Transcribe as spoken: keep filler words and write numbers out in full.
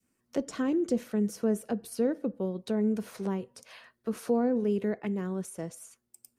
The time difference was observable during the flight, before later analysis.